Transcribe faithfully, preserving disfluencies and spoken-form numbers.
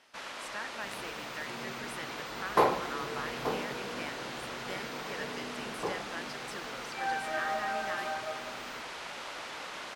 Start by saving thirty-three percent with Prime on all body care and candles. Then get a fifteen step bunch of tools for just nine ninety-nine.